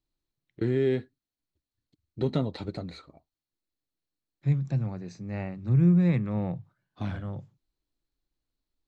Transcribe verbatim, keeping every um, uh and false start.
ええ、どんなの食べたんですか？食べたのはですね、ノルウェーの、はい。あの